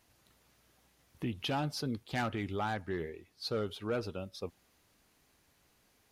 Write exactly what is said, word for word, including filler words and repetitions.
The Johnson County Library serves residents of